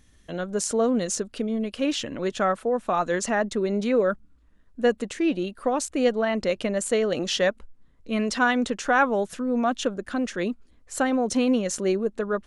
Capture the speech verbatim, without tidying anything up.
and of the slowness of communication which our forefathers had to endure, that the treaty crossed the Atlantic in a sailing ship, in time to travel through much of the country, simultaneously with the